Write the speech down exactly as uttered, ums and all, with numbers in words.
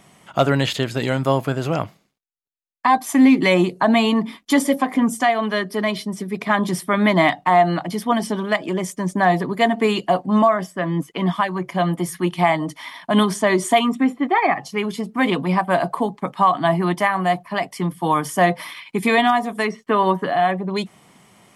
other initiatives that you're involved with as well. Absolutely. I mean, just if I can stay on the donations, if we can, just for a minute, um, I just want to sort of let your listeners know that we're going to be at Morrison's in High Wycombe this weekend, and also Sainsbury's today, actually, which is brilliant. We have a, a corporate partner who are down there collecting for us. So if you're in either of those stores uh, over the weekend,